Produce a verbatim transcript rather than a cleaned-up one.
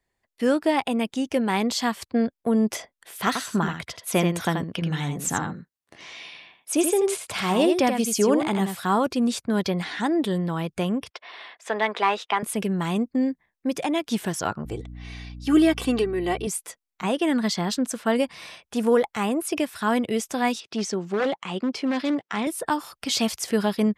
Bürgerenergiegemeinschaften und Fachmarktzentren gemeinsam. Sie sind Teil der Vision einer Frau, die nicht nur den Handel neu denkt, sondern gleich ganze Gemeinden mit Energie versorgen will. Julia Klingelmüller ist eigenen Recherchen zufolge die wohl einzige Frau in Österreich, die sowohl Eigentümerin als auch Geschäftsführerin